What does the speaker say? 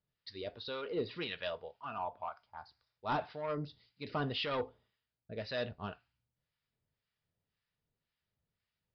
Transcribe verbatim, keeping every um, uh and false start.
to the episode. It is free and available on all podcast platforms. You can find the show, like I said, on